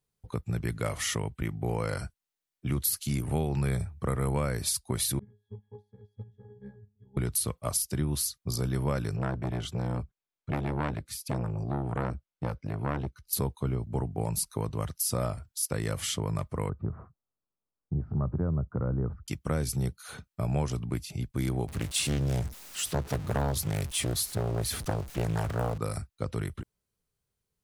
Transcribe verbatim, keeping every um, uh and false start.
от набегавшего прибоя. Людские волны, прорываясь сквозь улицу Астрюс, заливали набережную, приливали к стенам Лувра и отливали к цоколю Бурбонского дворца, стоявшего напротив. Несмотря на королевский праздник, а может быть и по его причине, что-то грозное чувствовалось в толпе народа, который